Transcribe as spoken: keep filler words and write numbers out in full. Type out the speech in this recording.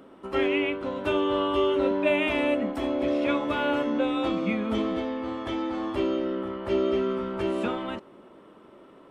Sprinkled on the bed to show I love you. So much